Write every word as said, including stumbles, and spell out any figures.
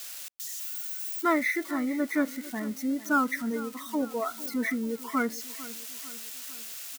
曼施坦因的这次反击造成的一个后果就是一库尔斯